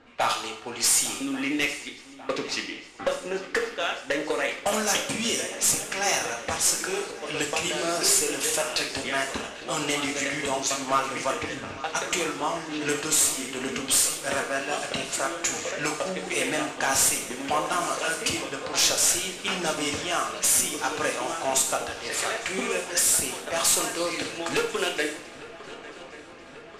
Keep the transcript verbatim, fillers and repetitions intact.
par les policiers. Nous li nekk ci autopsie bi. daf na këpp ka dañ ko rey. On l'a tué, c'est clair, parce que le crime c'est le fait de mettre un individu dans une malle de voiture. Actuellement, le dossier de l'autopsie révèle des fractures. Le cou est même cassé. Pendant qu'il le pourchassait, il n'avait rien. Si après on constate des fractures, c'est personne d'autre.